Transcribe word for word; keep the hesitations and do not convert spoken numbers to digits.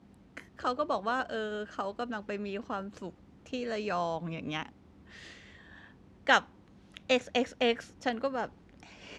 เขาก็บอกว่า เออ เขากำลังไปมีความสุขที่ระยอง อย่างเงี้ย กับ เอ็กซ์ เอ็กซ์ เอ็กซ์ ฉันก็แบบ